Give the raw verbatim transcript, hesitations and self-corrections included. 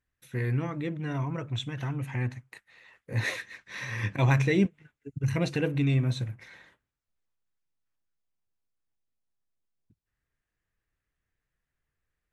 في نوع جبنة عمرك ما سمعت عنه في حياتك. أو هتلاقيه ب خمس تلاف جنيه مثلا.